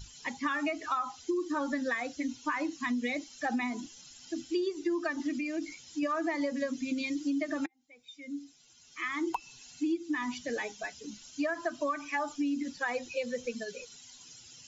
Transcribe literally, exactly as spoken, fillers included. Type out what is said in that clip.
a target of two thousand likes and five hundred comments. So please do contribute your valuable opinion in the comment section and please smash the like button. Your support helps me to thrive every single day.